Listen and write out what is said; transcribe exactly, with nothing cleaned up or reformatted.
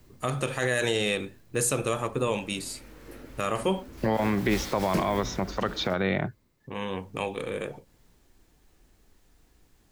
اكتر حاجه يعني لسه متابعها كده ون بيس، تعرفه؟ ون بيس طبعا، اه بس ما اتفرجتش عليه يعني. امم هو